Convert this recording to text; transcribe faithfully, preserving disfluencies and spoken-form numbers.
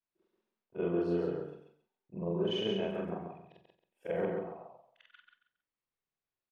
The reserve. Militia never mind. Farewell.